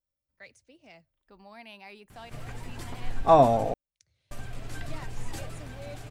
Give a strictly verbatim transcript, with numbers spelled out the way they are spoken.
Great to be here. Good morning. Are you excited for season? Oh.